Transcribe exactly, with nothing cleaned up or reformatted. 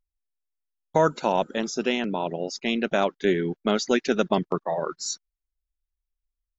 Hardtop and sedan models gained about due mostly to the bumper guards.